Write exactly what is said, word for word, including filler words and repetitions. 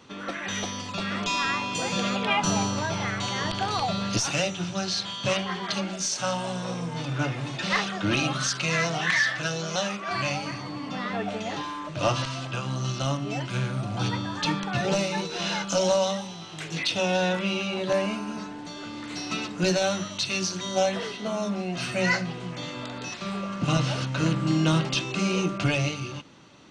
His head was bent in sorrow, green scales fell like rain. Puff no longer went to play along the cherry lane. Without his lifelong friend, Puff could not be brave.